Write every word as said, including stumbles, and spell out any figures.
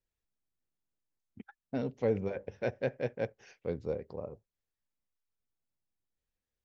Pois é. Pois é, claro.